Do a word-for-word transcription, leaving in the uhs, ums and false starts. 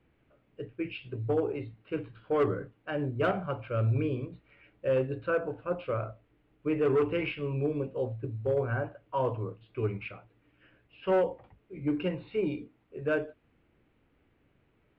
at which the bow is tilted forward, and Yan Hatra means uh, the type of hatra with a rotational movement of the bow hand outwards during shot. So you can see that